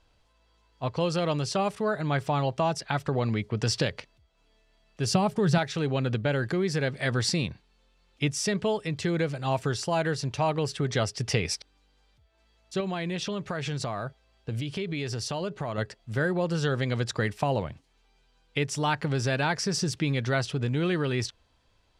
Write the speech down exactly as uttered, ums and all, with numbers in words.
I'll close out on the software and my final thoughts after one week with the stick. The software is actually one of the better G U Is that I've ever seen. It's simple, intuitive, and offers sliders and toggles to adjust to taste. So my initial impressions are, the V K B is a solid product, very well deserving of its great following. Its lack of a Z-axis is being addressed with the newly released